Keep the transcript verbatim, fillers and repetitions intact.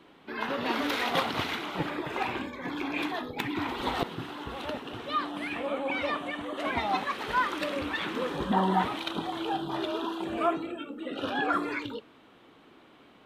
Đâu